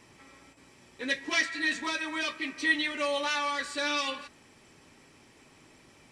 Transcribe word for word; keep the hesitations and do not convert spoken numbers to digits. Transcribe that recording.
And the question is whether we'll continue to allow ourselves